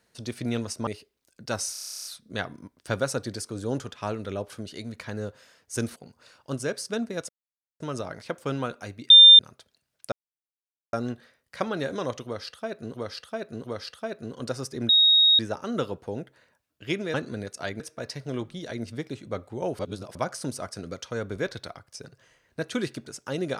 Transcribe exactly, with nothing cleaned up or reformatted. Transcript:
zu definieren, was meine ich, das ja, verwässert die Diskussion total und erlaubt für mich irgendwie keine Sinnführung. Und selbst wenn wir jetzt mal sagen, ich habe vorhin mal I B M genannt, dann kann man ja immer noch darüber streiten, darüber streiten, darüber streiten und das ist eben dieser andere Punkt. Reden wir, meint man jetzt eigentlich bei Technologie eigentlich wirklich über Growth, über Wachstumsaktien, über teuer bewertete Aktien? Natürlich gibt es einige